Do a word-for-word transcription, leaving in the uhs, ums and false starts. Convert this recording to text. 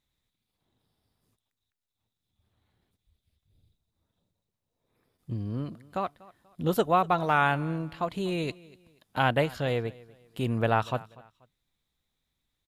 อืมก็รู้สึกว่าบางร้านเท่าที่อ่าได้เคยไปกินเวลาเขา